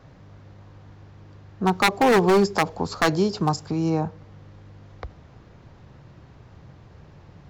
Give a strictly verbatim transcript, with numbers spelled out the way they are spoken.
на какую выставку сходить в москве